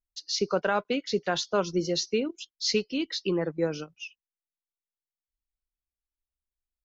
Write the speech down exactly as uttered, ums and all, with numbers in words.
psicotròpics i trastorns digestius, psíquics i nerviosos.